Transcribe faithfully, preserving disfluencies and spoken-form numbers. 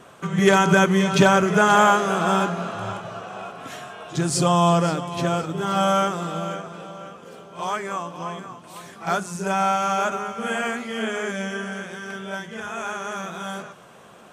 بیادبی کردن، جسارت کردن، آیا آقا از ضربه